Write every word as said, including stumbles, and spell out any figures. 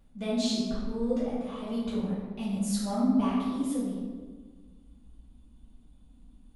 Then she pulled at the heavy door, and it swung back easily.